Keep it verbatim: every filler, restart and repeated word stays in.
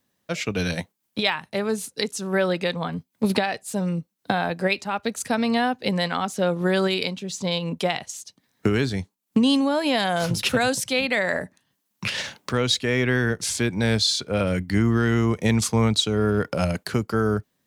special today. Yeah, it was. It's a really good one. We've got some uh, great topics coming up, and then also a really interesting guest. Who is he? Neen Williams, pro skater. Pro skater, fitness uh, guru, influencer, uh, cooker,